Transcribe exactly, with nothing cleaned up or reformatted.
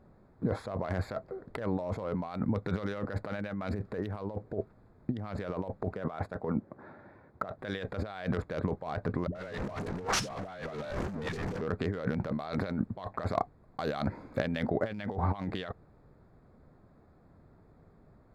jossain vaiheessa kelloa soimaan, mutta se oli oikeastaan enemmän sitten ihan, loppu, ihan siellä loppukeväästä, kun katselin, että sääennusteet lupaa, että tulee reivahdimuksia päivällä, niin sitten pyrki hyödyntämään sen pakkasajan ennen kuin, ennen kuin hankia